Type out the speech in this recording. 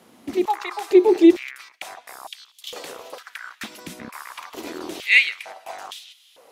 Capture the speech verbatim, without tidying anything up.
Clip, clip, clip, clip. Ehi!